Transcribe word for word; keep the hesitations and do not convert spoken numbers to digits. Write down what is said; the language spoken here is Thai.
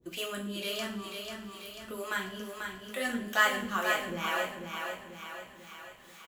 เพียงวันนี้ได้ยังนี้ได้ยังนี้ได้ยังรู้ไหมรู้ไหมเรื่องมันกลายเป็นข่าวใหญ่แล้วแล้ว